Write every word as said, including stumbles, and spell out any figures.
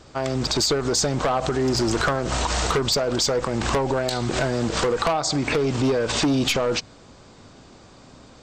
to serve the same properties as the current curbside recycling program, and for the cost to be paid via a fee charged